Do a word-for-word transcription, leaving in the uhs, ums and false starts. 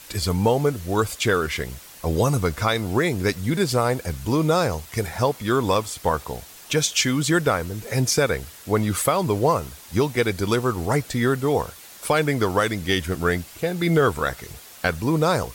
is a moment worth cherishing. A one-of-a-kind ring that you design at Blue Nile can help your love sparkle. Just choose your diamond and setting. When you've found the one, you'll get it delivered right to your door. Finding the right engagement ring can be nerve-wracking. At Blue Nile,